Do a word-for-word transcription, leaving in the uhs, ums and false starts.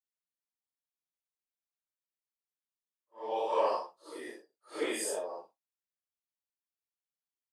わからん。クイズ、クイズやな。